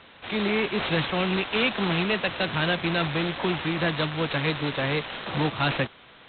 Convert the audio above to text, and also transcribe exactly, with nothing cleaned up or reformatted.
के लिए इस रेस्टोरेंट में एक महीने तक का खाना पीना बिल्कुल फ्री था। जब वो चाहे जो चाहे वो खा सकते।